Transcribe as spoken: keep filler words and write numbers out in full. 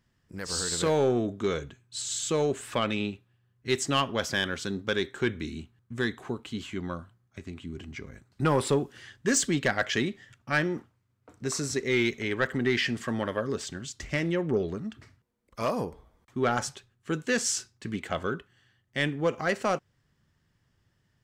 Never heard of so it. So good. So funny. It's not Wes Anderson, but it could be. Very quirky humor. I think you would enjoy it. No, so this week, actually, I'm... This is a, a recommendation from one of our listeners, Tanya Rowland. Oh. Who asked for this to be covered. And what I thought